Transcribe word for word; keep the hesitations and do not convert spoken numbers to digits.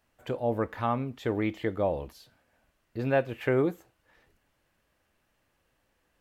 to overcome to reach your goals. Isn't that the truth?